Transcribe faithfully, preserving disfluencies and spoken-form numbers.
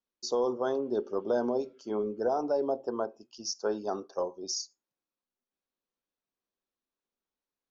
Solvojn de problemoj, kiujn grandaj matematikistoj jam trovis.